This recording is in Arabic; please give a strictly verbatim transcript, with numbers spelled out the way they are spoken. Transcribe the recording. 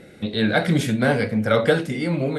الاكل مش في دماغك، انت لو اكلت ايه المهم